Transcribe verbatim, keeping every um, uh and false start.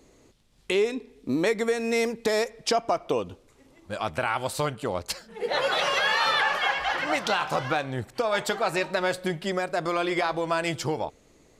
Én megvenném te csapatod. A dráva szontyolt. Mit láthat bennünk? Tavaly csak azért nem estünk ki, mert ebből a ligából már nincs hova.